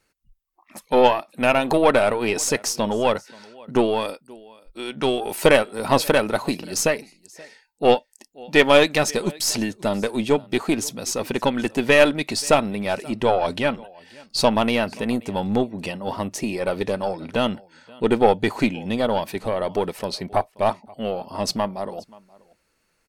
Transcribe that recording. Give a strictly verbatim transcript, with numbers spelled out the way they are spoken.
Och när han går där och är sexton år, då, då föräldrar, hans föräldrar skiljer sig. Och det var ganska uppslitande och jobbig skilsmässa, för det kom lite väl mycket sanningar i dagen som han egentligen inte var mogen att hantera vid den åldern. Och det var beskyllningar då han fick höra både från sin pappa och hans mamma då.